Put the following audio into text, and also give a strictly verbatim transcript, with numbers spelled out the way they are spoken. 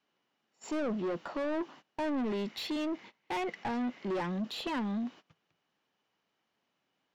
Sylvia Kho, Ng Li Chin, and Ng Liang Chiang.